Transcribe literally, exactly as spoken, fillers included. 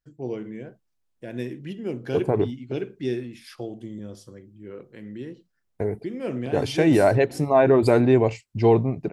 futbol oynuyor. Yani bilmiyorum, garip tabii. bir garip bir şov dünyasına gidiyor N B A. Evet. Bilmiyorum ya. Ya şey ya hepsinin ayrı özelliği var. Jordan